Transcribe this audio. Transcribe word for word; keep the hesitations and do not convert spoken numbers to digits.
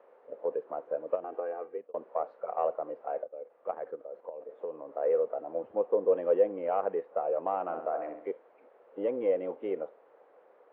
futismatseja, mutta onhan toi ihan vitun paska alkamisaika toi kahdeksantoista kolmekymmentä sunnuntai-iltana. Musta must tuntuu niinku jengi ahdistaa jo maanantai, niin jengi ei niinku kiinnosta